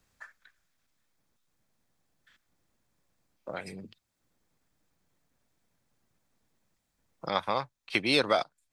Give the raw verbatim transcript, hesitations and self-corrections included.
طيب. اها، كبير بقى.